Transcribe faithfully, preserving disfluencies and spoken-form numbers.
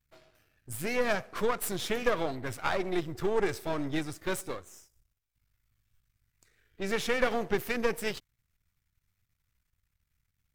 sehr kurzen Schilderung des eigentlichen Todes von Jesus Christus. Diese Schilderung befindet sich